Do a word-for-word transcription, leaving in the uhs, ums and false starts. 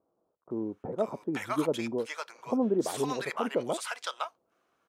그 배가 갑자기 그 배가 무게가 갑자기 는 거 무게가 는 거 선원들이 많이 선원들이 먹어서 많이 살이 쪘나? 먹어서 살이 쪘나?